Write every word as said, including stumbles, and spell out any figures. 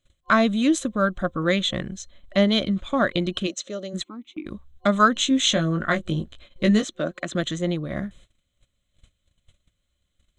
I've used the word preparations, and it in part indicates Fielding's virtue, a virtue shown, I think, in this book as much as anywhere.